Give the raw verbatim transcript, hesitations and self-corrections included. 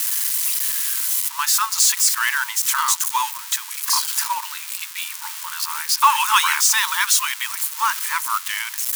My son's a sixth grader and he turns twelve in two weeks. Totally hippie, rolling his eyes. Oh, oh yeah, Sam, absolutely. Be like, whatever, dude.